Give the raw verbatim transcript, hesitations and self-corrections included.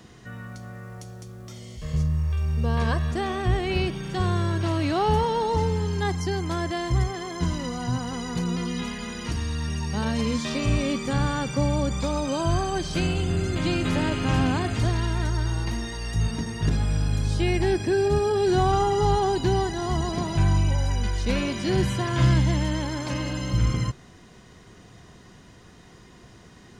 待っていたのよ夏までは愛したことを信じたかったシルクロードの地図さえ